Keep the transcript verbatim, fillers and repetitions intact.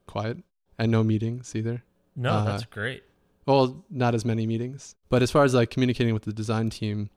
quiet and no meetings either. No, uh, that's great. Well, not as many meetings. But as far as like communicating with the design team,